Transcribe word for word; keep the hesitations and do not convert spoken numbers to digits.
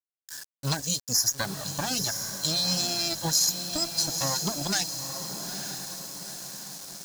новітні системи озброєння. І ось тут, ну, вона